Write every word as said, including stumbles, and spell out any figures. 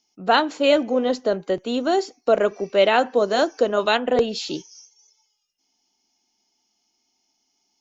Van fer algunes temptatives per recuperar el poder que no van reeixir.